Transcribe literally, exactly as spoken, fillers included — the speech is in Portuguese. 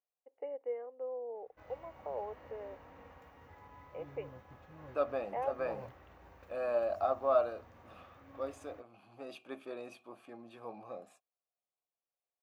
e perdendo uma com a outra. Enfim. Tá bem, é tá bem. É, agora, quais são minhas preferências por filme de romance?